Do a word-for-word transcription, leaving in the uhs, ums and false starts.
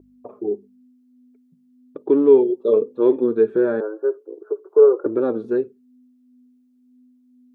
أخوه. كله تو- توجه دفاعي يعني. شفت شفت الكورة كان بيلعب ازاي؟